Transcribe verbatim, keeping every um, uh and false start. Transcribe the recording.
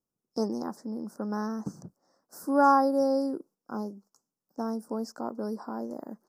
in the afternoon for math. Friday, I my voice got really high there.